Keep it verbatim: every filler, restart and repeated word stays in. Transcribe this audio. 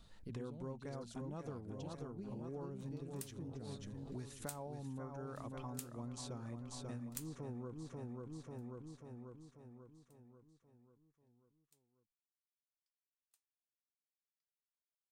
there broke out another war, a war of individuals, with foul murder upon one side and brutal